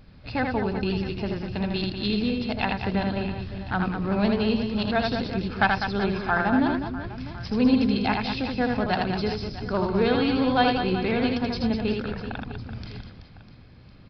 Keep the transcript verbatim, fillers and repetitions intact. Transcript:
careful with these because it's going to be easy to accidentally um, ruin these paintbrushes if you press really hard on them. So we need to be extra careful that we just go really lightly, barely touching the paper.